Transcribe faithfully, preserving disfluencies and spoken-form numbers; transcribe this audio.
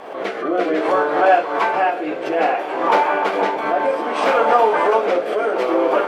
When we weren't met Happy Jack. I guess we should have known from the first.